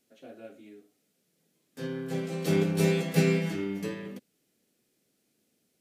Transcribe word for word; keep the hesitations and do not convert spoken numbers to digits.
which I love you.